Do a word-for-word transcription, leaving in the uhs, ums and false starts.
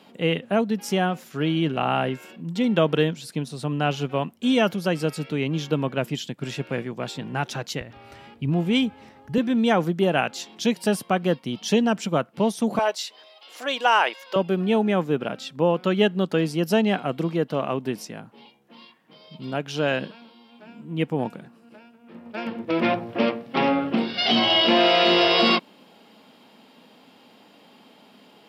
Audycja Free Live. Dzień dobry wszystkim, co są na żywo. I ja tutaj zacytuję niż demograficzny, który się pojawił właśnie na czacie. I mówi, gdybym miał wybierać, czy chcę spaghetti, czy na przykład posłuchać Free Live, to bym nie umiał wybrać, bo to jedno to jest jedzenie, a drugie to audycja. Także nie pomogę.